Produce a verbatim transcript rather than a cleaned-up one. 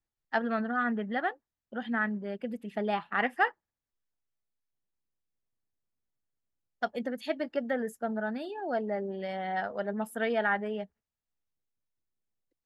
قبل ما نروح عند بلبن رحنا عند كبدة الفلاح، عارفها؟ طب انت بتحب الكبدة الاسكندرانية ولا ال- ولا المصرية العادية؟